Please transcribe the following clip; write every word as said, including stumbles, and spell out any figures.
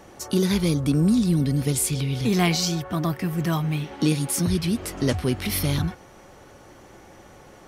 Il révèle des millions de nouvelles cellules. Il agit pendant que vous dormez. Les rides sont réduites, la peau est plus ferme.